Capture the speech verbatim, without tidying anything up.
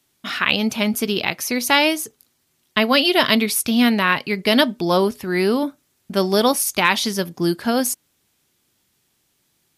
high intensity exercise, I want you to understand that you're going to blow through the little stashes of glucose